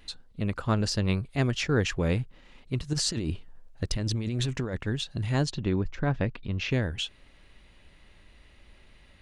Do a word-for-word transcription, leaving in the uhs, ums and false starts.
in a condescending, amateurish way, into the city, attends meetings of directors, and has to do with traffic in shares.